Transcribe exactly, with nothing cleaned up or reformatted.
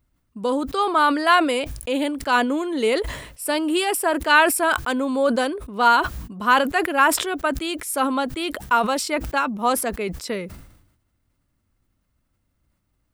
बहुतो मामलामे एहन कानून लेल सङ्घीय सरकारसँ अनुमोदन वा भारतक राष्ट्रपतिक सहमतिक आवश्यकता भऽ सकैत छै।